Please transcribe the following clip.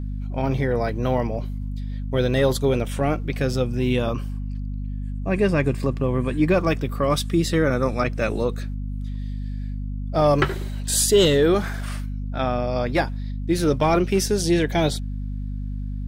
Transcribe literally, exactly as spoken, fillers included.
on here like normal, where the nails go in the front because of the, uh, well, I guess I could flip it over, but you got like the cross piece here, and I don't like that look. Um, so, uh, yeah, these are the bottom pieces. These are kind of